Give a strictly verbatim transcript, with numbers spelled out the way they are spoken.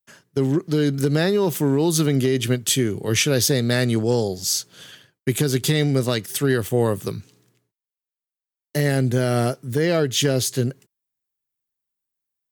The, the the manual for Rules of Engagement two, or should I say manuals, because it came with like three or four of them. And uh, they are just an